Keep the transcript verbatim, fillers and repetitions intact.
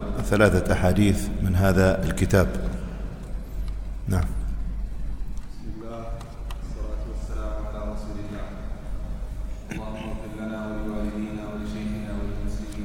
ثلاثة أحاديث من هذا الكتاب. نعم. بسم الله والصلاة والسلام على رسول الله. اللهم اغفر لنا ولوالدينا ولشيخنا وللمسلمين